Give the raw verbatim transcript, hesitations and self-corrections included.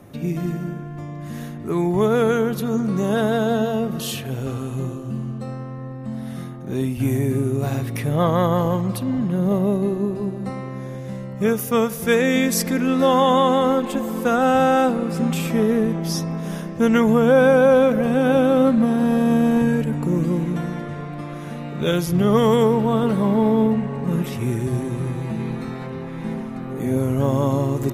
You, the words will never show the you I've come to know. If a face could launch a thousand ships, then where am I to go? There's no one home but you. You're all the